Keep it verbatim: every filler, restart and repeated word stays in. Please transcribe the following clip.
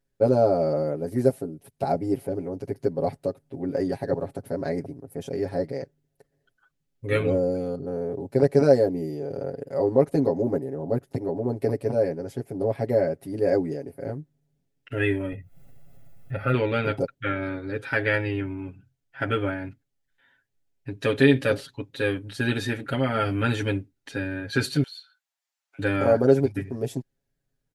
لا، لذيذه في في التعابير، فاهم؟ اللي هو انت تكتب براحتك، تقول اي حاجه براحتك، فاهم؟ عادي، ما فيهاش اي حاجه يعني. و... جامد. وكده كده يعني، آه، او الماركتنج عموما يعني، هو الماركتنج عموما كده كده يعني، انا شايف ان هو حاجه تقيله قوي يعني، فاهم؟ ايوه ايوه. حلو والله انت انك آه، لقيت حاجة يعني م- حاببها يعني. انت قلت لي انت كنت بتدرس ايه في الجامعة؟ مانجمنت سيستمز ده؟ اه، مانجمنت انفورميشن